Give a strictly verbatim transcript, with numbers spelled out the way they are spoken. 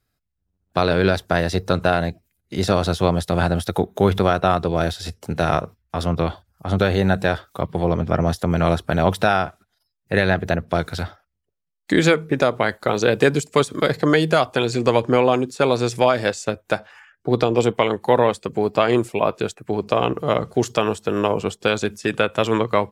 paljon ylöspäin. Ja sitten on tämä iso osa Suomesta on vähän tämmöistä kuihtuvaa ja taantuvaa, jossa sitten tämä asunto, asuntojen hinnat ja kauppavolyymit varmaan sitten on mennyt alaspäin. Onko tämä edelleen pitänyt paikkansa? Kyllä se pitää paikkaansa. Ja tietysti vois, ehkä me itse ajattelen sillä tavalla, että me ollaan nyt sellaisessa vaiheessa, että puhutaan tosi paljon koroista, puhutaan inflaatiosta, puhutaan ö, kustannusten noususta ja sitten siitä, että asuntokauppa